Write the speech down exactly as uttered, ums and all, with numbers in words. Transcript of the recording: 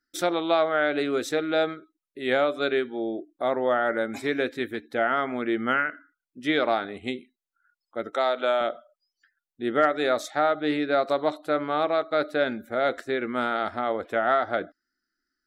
صلى الله عليه وسلم يضرب أروع الأمثلة في التعامل مع جيرانه. قد قال لبعض أصحابه: إذا طبخت مرقة فأكثر ماءها وتعاهد،